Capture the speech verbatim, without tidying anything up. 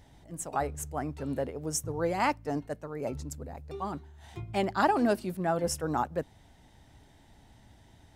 And so I explained to him that it was the reactant that the reagents would act upon. And I don't know if you've noticed or not, but